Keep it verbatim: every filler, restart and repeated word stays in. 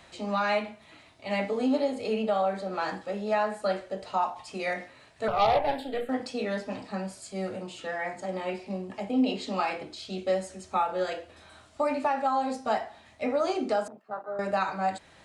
nationwide, and I believe it is eighty dollars a month, but he has like the top tier. There are a bunch of different tiers when it comes to insurance. I know you can, I think Nationwide, the cheapest is probably like forty-five dollars, but it really doesn't cover that much.